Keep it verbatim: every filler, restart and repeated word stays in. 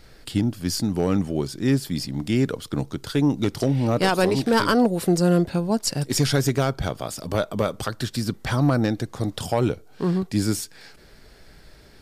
Kind wissen wollen, wo es ist, wie es ihm geht, ob es genug getrink, getrunken hat. Ja, aber nicht mehr anrufen, sondern per WhatsApp. Ist ja scheißegal per was, aber, aber praktisch diese permanente Kontrolle, mhm. dieses